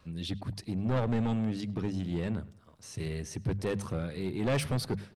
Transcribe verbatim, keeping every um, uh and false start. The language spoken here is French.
j'écoute énormément de musique brésilienne. C'est, c'est peut-être... Et, et là, je pense que